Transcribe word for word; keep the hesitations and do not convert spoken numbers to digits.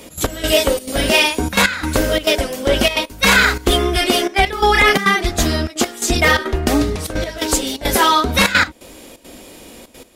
둥글게 둥글게 둥글게 둥글게 빙글빙글 돌아가며 춤을 춥시다. 손뼉을 치면서